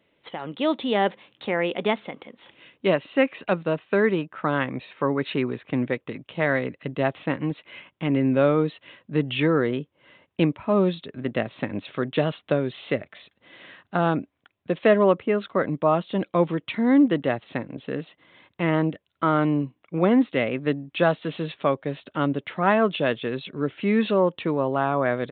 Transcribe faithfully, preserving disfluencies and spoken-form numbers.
found guilty of carry a death sentence. Yes, six of the thirty crimes for which he was convicted carried a death sentence, and in those, the jury imposed the death sentence for just those six. Um, the Federal Appeals Court in Boston overturned the death sentences, and on Wednesday, the justices focused on the trial judge's refusal to allow evidence